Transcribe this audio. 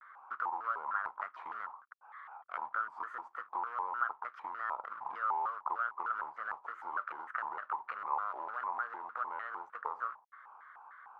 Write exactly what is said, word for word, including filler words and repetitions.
tuvo marca china. Entonces este tuvo marca china, yo como lo mencionaste, si lo quieres cambiar, porque no, bueno, más bien poner en este caso